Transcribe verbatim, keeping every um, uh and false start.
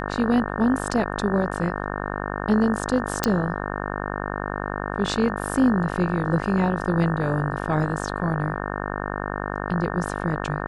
She went one step towards it, and then stood still, for she had seen the figure looking out of the window in the farthest corner, and it was Frederick.